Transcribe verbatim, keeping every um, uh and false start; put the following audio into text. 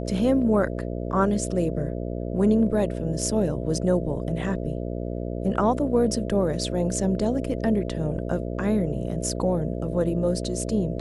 To him, work, honest labor, winning bread from the soil was noble and happy. In all the words of Doris rang some delicate undertone of irony and scorn of what he most esteemed.